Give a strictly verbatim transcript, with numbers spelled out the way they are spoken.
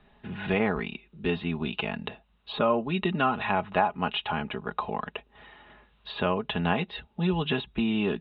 very busy weekend, so we did not have that much time to record. So tonight we will just be